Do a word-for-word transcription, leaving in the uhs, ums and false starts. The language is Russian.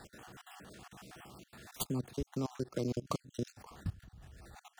смотреть новый конек горбунок.